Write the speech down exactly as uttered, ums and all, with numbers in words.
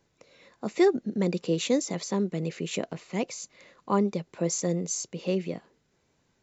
A few medications have some beneficial effects on their person's behaviour.